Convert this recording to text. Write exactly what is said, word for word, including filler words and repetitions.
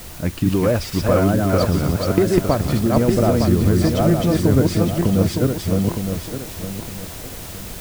aqui do oeste do Paraná. Esse partido do Brasil, recentemente nós conversamos com o